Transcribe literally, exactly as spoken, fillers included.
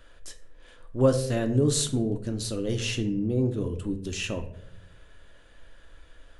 Was there no small consolation mingled with the shock?